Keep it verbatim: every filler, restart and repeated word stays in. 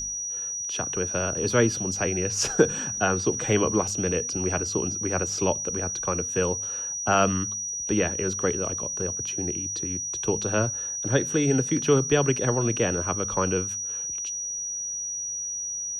chat with her. It was very spontaneous, um, sort of came up last minute, and we had a sort of, we had a slot that we had to kind of fill. Um, but yeah, it was great that I got the opportunity to to talk to her, and hopefully in the future we'll be able to get her on again and have a kind of